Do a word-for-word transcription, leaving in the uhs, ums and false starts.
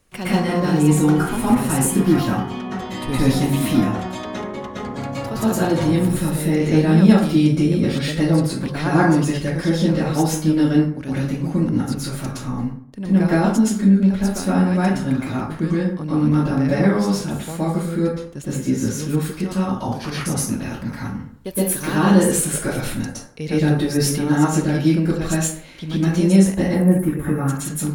Kalenderlesung vom Feiste Bücher. Türchen vier. Trotz alledem verfällt Ada nie auf die Idee, ihre Stellung zu beklagen und sich der Köchin, der Hausdienerin oder den Kunden anzuvertrauen. Denn im Garten ist genügend Platz für einen weiteren Grabhügel und Madame Barrows hat vorgeführt, dass dieses Luftgitter auch geschlossen werden kann. Jetzt gerade ist es geöffnet. Ada döst, die Nase dagegen gepresst, die Matinees beendet, die Privatsitzung